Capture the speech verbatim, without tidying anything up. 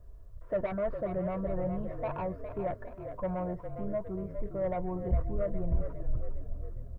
Se ganó el sobrenombre de Niza austríaca como destino turístico de la burguesía vienesa.